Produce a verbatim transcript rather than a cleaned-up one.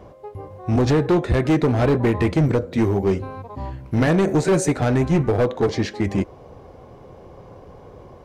मुझे दुख है कि तुम्हारे बेटे की मृत्यु हो गई। मैंने उसे सिखाने की बहुत कोशिश की थी।